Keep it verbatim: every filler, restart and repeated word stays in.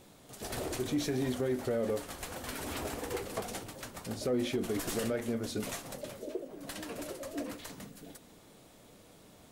which he says he's very proud of. And so he should be, because they're magnificent.